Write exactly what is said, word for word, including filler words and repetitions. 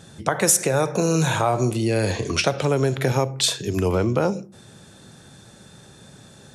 Bacchusgärten haben wir im Stadtparlament gehabt im November.